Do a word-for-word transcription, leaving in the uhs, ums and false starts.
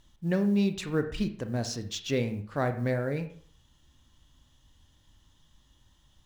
"No need to repeat the message, Jane," cried Mary.